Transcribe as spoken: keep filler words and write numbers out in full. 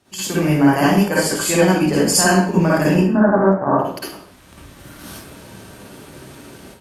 L'instrument mecànic es secciona mitjançant un mecanisme de retort.